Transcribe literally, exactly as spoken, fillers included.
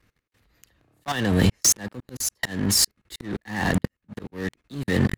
Finally, Snagglepuss tends to add the word even